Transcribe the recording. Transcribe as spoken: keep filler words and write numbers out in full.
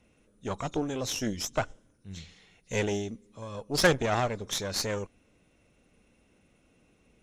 joka tunnilla syystä. Mm. Eli uh, useampia harjoituksia seuraa.